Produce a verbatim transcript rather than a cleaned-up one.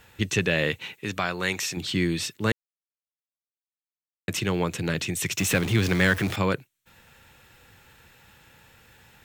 today is by Langston Hughes. nineteen oh one to nineteen sixty-seven. He was an American poet.